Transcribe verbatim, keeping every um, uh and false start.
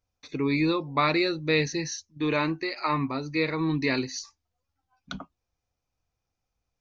Destruido varias veces durante ambas guerras mundiales.